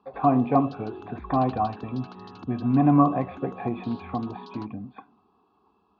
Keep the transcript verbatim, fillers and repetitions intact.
time jumpers to skydiving with minimal expectations from the students.